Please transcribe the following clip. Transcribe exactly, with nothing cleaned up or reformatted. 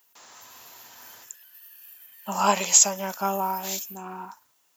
лариса николаевна